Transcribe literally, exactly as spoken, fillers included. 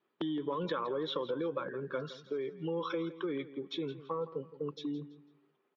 以王甲为首的六百人敢死队摸黑对古晋发动攻击。